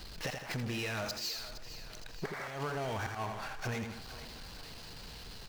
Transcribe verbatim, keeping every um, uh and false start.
that can be us. We'll never know how. I mean,